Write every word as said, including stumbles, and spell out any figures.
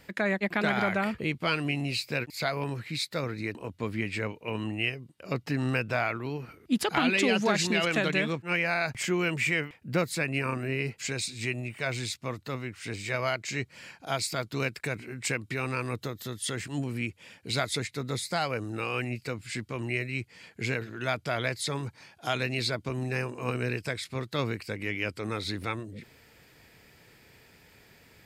Jaka, jaka tak, nagroda? I pan minister całą historię opowiedział o mnie, o tym medalu. I co pan ale czuł ja właśnie też miałem wtedy? Do niego, no ja czułem się doceniony przez dziennikarzy sportowych, przez działaczy, a statuetka czempiona, no to, to coś mówi, za coś to dostałem. No oni to przypomnieli, że lata lecą, ale nie zapominają o emerytach sportowych, tak jak ja to nazywam.